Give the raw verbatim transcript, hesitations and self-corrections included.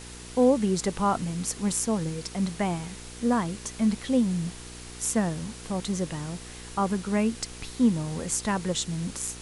All these departments were solid and bare, light and clean. So, thought Isabel, are the great penal establishments.